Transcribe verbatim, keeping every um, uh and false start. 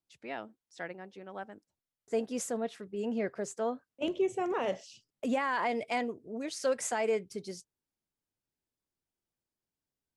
H B O starting on June eleventh. Thank you so much for being here, Crystal. Thank you so much. Yeah, and and we're so excited to just